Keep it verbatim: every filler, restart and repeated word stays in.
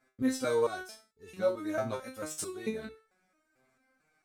Mister White, ich glaube, wir haben noch etwas zu regeln.